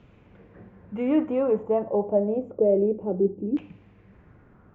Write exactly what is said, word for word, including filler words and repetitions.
Do you deal with them openly, squarely, publicly?